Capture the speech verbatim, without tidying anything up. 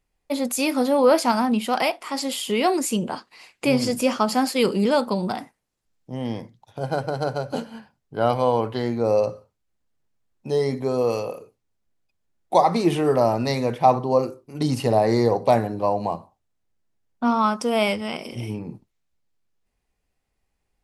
电视机，可是我又想到你说，哎，它是实用性的，电视嗯机好像是有娱乐功能。嗯，然后这个那个挂壁式的那个差不多立起来也有半人高嘛。啊，对对对，嗯。